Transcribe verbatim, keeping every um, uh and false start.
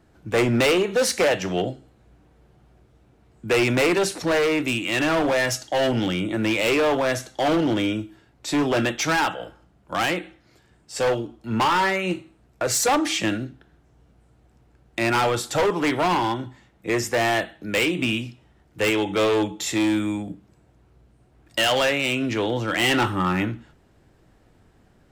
They made the schedule. They made us play the N L West only and the A L West only to limit travel, right? So my assumption, and I was totally wrong, is that maybe they will go to L A Angels or Anaheim